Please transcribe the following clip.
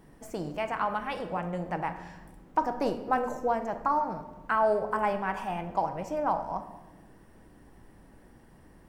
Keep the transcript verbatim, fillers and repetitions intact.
สีแกจะเอามาให้อีกวันหนึ่งแต่แบบปกติมันควรจะต้องเอาอะไรมาแทนก่อนไม่ใช่หรอ